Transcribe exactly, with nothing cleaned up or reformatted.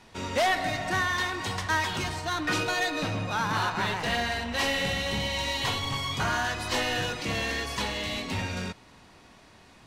Every time I kiss somebody new, I'm pretending I'm still kissing you.